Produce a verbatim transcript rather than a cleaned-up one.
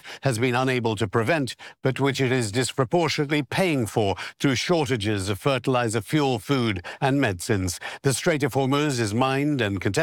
has been unable to prevent, but which it is disproportionately paying for through shortages of fertilizer, fuel, food, and medicines. The Strait of Hormuz is mined and contested.